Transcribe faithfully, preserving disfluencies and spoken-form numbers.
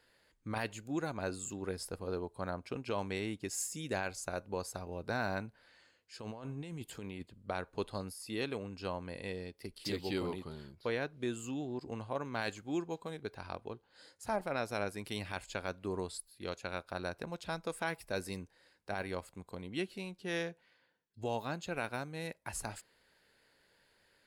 مجبورم از زور استفاده بکنم، چون جامعه‌ای که سی درصد باسوادن شما نمیتونید بر پتانسیل اون جامعه تکیه, تکیه بکنید. بکنید باید به زور اونها رو مجبور بکنید به تحول. صرف نظر از اینکه این حرف چقدر درست یا چقدر غلطه، ما چند تا فکت از این دریافت میکنیم. یکی این که واقعا چه رقم اسف